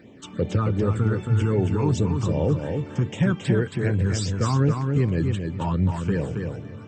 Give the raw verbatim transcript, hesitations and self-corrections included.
photographer Joe Rosenthal to capture an historic image on film.